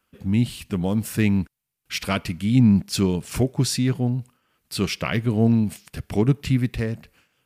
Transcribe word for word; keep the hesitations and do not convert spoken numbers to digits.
mich The One Thing Strategien zur Fokussierung, zur Steigerung der Produktivität,